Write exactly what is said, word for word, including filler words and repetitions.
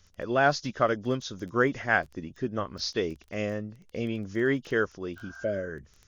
At last he caught a glimpse of the great hat that he could not mistake, and, aiming very carefully, he fired.